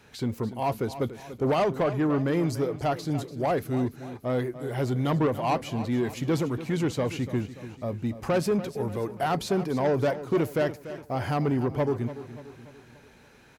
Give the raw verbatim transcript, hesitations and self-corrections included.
from office, but the wild card here remains the Paxton's wife, who uh, has a number of options. Either if she doesn't recuse herself, she could uh, be present or vote absent, and all of that could affect uh, how many Republicans.